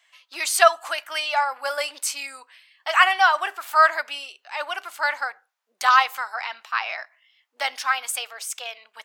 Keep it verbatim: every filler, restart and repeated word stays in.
you so quickly are willing to, like, I don't know, I would have preferred her be, I would have preferred her die for her empire than trying to save her skin with